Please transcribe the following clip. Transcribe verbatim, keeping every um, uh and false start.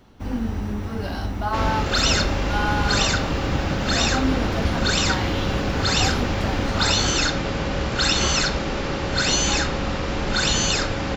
เบื่อบ้างเบื่อบ้างแล้วก็ไม่รู้จะทำยังไงไม่ถูกใจเขา